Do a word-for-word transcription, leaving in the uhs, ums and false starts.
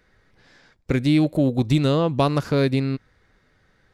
Преди около година баннаха един